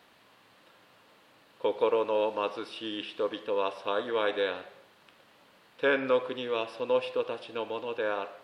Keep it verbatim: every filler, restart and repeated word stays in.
心の貧しい人々は幸いである。天の国はその人たちのものである。